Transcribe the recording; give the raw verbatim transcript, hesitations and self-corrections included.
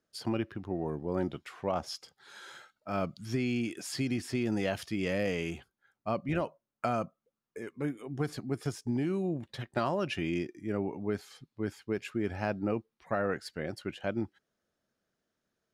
so many people were willing to trust. Uh, the C D C and the F D A, uh, you know, uh, with with this new technology, you know, with with which we had had no prior experience, which hadn't